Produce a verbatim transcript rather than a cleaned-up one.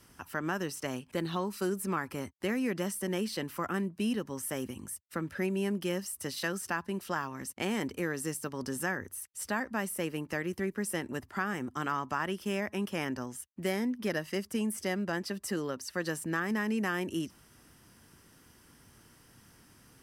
For Mother's Day, then Whole Foods Market. They're your destination for unbeatable savings. From premium gifts to show-stopping flowers and irresistible desserts. Start by saving thirty-three percent with Prime on all body care and candles. Then get a fifteen-stem bunch of tulips for just nine ninety-nine each.